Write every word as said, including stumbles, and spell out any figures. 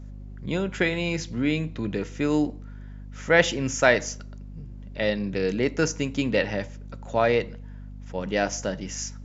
new trainees bring to the field fresh insights and the latest thinking that have acquired for their studies